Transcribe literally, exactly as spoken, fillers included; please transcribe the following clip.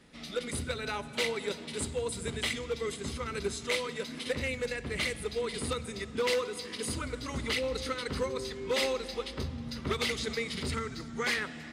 Let me spell it out for you. There's forces in this universe that's trying to destroy you. They're aiming at the heads of all your sons and your daughters. They're swimming through your waters trying to cross your borders. But revolution means we turn it around.